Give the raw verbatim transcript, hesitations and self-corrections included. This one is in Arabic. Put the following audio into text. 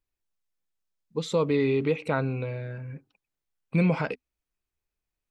بص هو بي- بيحكي عن آه، اتنين محققين.